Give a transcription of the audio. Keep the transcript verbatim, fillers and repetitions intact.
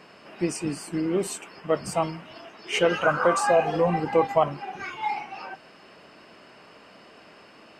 This is used, but some shell trumpets are blown without one.